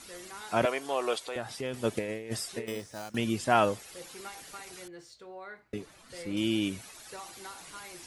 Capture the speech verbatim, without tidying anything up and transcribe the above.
Ahora mismo lo estoy haciendo, que es eh, salami guisado. Sí. sí.